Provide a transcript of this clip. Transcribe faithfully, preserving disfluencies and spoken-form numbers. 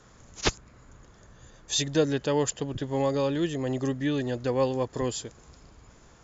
всегда для того чтобы ты помогал людям а не грубил и не отдавала вопросы